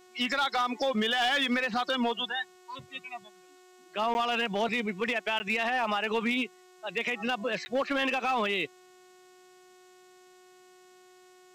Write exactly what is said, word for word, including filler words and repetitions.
इकरा गांव को मिला है। ये मेरे साथ में मौजूद है। गांव वालों ने बहुत ही बढ़िया प्यार दिया है हमारे को भी। देखे इतना स्पोर्ट्समैन का गांव है ये।